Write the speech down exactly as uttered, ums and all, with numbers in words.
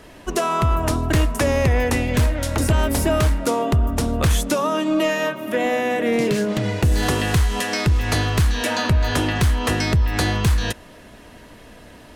Добрые двери за все то, во что не верил.